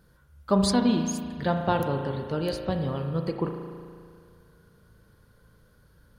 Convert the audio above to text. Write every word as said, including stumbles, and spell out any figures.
Com s'ha vist, gran part del territori espanyol no té corporacions.